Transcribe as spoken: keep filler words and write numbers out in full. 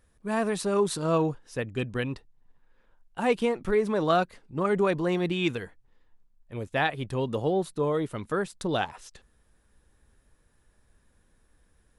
"Rather so-so," said Gudbrand. "I can't praise my luck, nor do I blame it either." And with that he told the whole story from first to last.